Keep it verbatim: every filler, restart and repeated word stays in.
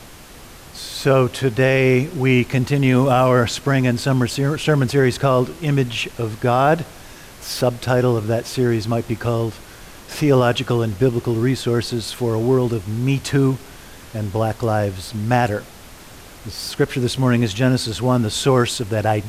So today we continue our spring and summer ser- sermon series called Image of God. The subtitle of that series might be called Theological and Biblical Resources for a World of Me Too and Black Lives Matter. The scripture this morning is Genesis one, the source of that I-